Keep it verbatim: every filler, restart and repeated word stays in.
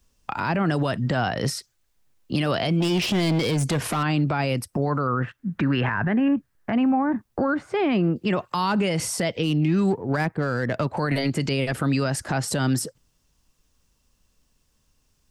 I don't know what does. You know, a nation is defined by its borders. Do we have any anymore? We're seeing, you know, August set a new record according to data from U S Customs.